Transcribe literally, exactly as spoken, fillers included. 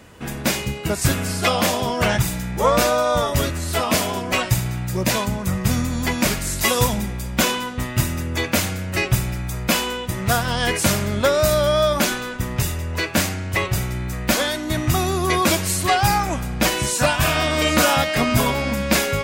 'Cause it's alright, whoa, it's alright. We're gonna move it slow, nice and low. When you move it slow, sounds like a moon.